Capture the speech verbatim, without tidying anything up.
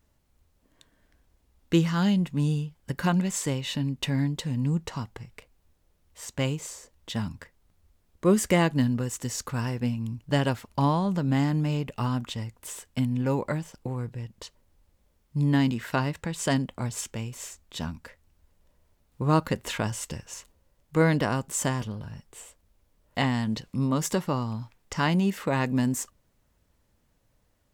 Behind me, the conversation turned to a new topic, space junk. Bruce Gagnon was describing that of all the man-made objects in low Earth orbit, ninety-five percent are space junk. Rocket thrusters, burned-out satellites, and, most of all, tiny fragments